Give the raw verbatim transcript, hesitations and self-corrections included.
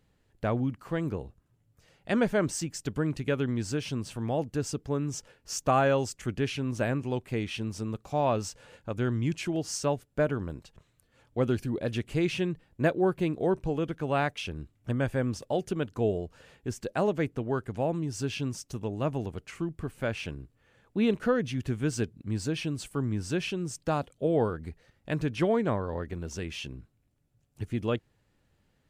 Dawood Kringle. M F M seeks to bring together musicians from all disciplines, styles, traditions, and locations in the cause of their mutual self-betterment. Whether through education, networking, or political action, M F M's ultimate goal is to elevate the work of all musicians to the level of a true profession. We encourage you to visit musicians for musicians dot org and to join our organization. If you'd like